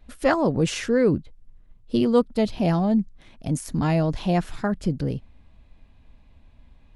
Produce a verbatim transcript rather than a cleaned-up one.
The fellow was shrewd. He looked at Helen and smiled half-heartedly.